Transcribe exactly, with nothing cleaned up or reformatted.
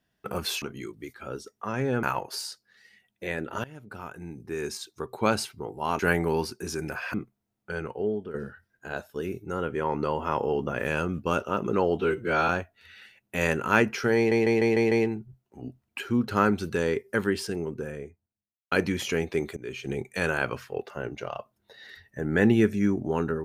of you because I am house and I have gotten this request from a lot of Strangles is in the an older athlete. None of y'all know how old I am, but I'm an older guy and I train two times a day, every single day. I do strength and conditioning and I have a full-time job. And many of you wonder